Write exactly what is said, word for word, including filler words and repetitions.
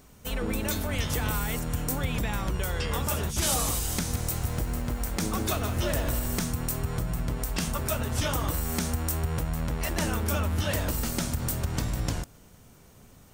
Arena franchise rebounders. I'm gonna jump. I'm gonna flip. I'm gonna jump. And then I'm gonna flip.